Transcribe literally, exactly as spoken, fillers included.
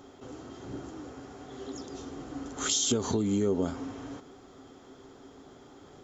все хуево